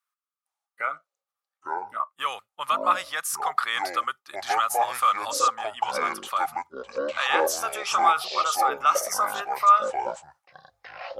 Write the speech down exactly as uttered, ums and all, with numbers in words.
Gell? Ja. ja. Jo, und was mache ich jetzt ja, konkret, jo. damit die Schmerzen aufhören, außer mir Ibos einzupfeifen? Ja, jetzt ist natürlich schon mal super, dass du entlastest auf jeden Fall.